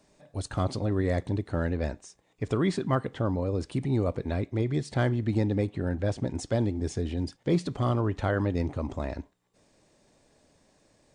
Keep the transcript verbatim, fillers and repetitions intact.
was constantly reacting to current events. If the recent market turmoil is keeping you up at night, maybe it's time you begin to make your investment and spending decisions based upon a retirement income plan.